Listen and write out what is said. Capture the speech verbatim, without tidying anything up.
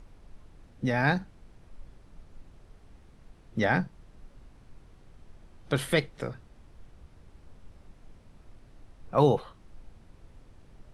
Ya, ya, perfecto. Oh,